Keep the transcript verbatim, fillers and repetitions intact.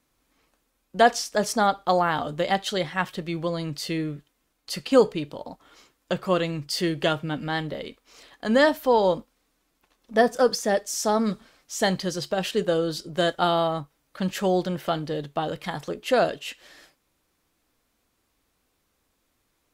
that's that's not allowed. They actually have to be willing to to kill people according to government mandate. And therefore, that's upset some centers, especially those that are controlled and funded by the Catholic Church.